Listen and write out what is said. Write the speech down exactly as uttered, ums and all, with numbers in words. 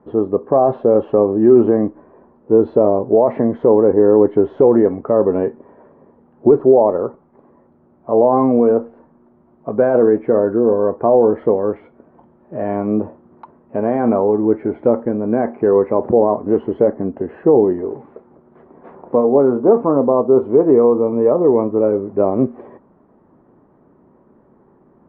This is the process of using this uh, washing soda here, which is sodium carbonate, with water, along with a battery charger or a power source and an anode, which is stuck in the neck here, which I'll pull out in just a second to show you. But what is different about this video than the other ones that I've done